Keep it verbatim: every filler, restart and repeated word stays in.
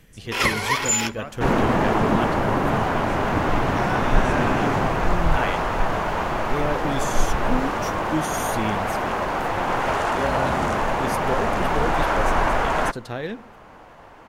Ich hätte den super mega Turtle gemacht. Nein. Er ist gut bis sehenswert. Er ist deutlich, deutlich besser als der erste Teil.